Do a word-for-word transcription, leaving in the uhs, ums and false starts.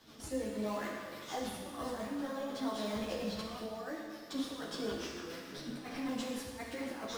to ignore as a million children aged four to fourteen keep economic factors